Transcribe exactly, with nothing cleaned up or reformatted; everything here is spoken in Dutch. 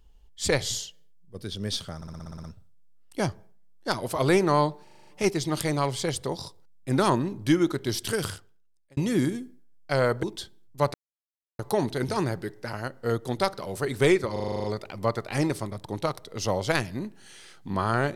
Zes. Wat is er misgegaan? Ja, ja of alleen al... Hé, hey, het is nog geen half zes, toch? En dan duw ik het dus terug. En nu, uh, wat er komt. En dan heb ik daar uh, contact over. Ik weet al het, wat het einde van dat contact zal zijn. Maar